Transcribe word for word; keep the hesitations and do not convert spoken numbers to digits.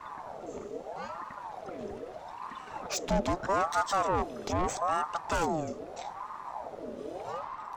Что такое тетерев? Интересное питание.